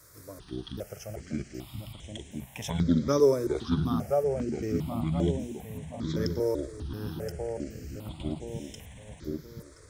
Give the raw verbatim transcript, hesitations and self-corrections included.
La persona que se ha dado el dado el dado el